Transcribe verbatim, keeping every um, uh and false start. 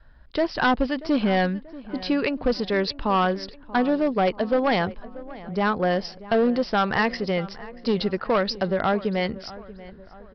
Just opposite to him, the two inquisitors paused, under the light of the lamp, doubtless owing to some accident, due to the course of their argument.